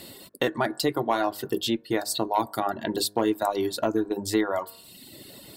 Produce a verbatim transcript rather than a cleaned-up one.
It might take a while for the G P S to lock on and display values other than zero.